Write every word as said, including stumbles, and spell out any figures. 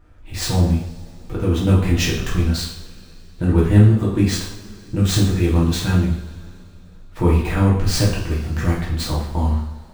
He saw me, but there was no kinship between us, and with him, at least, no sympathy of understanding, for he cowered perceptibly and dragged himself on.